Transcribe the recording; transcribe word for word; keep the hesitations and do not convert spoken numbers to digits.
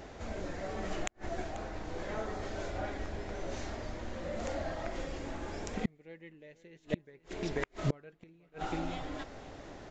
embroidered less है इसकी back की बैक बॉर्डर के लिए के लिए